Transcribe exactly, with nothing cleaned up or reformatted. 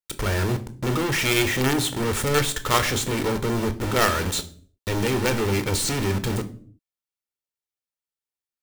plan, negotiations were first cautiously opened with the Guards, and they readily acceded to the